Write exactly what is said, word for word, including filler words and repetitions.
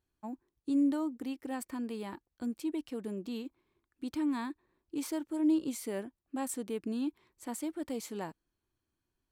इन्ड' ग्रीक राजथान्दैआ ओंथि बेखेवदों दि बिथाङा इसोरफोरनि इसोर, बासुदेवनि सासे फोथायसुला।